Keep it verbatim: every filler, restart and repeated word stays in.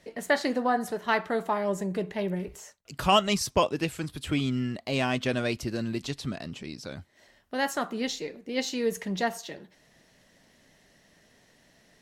especially the ones with high profiles and good pay rates. Can't they spot the difference between A I generated and legitimate entries though? Well, that's not the issue. The issue is congestion.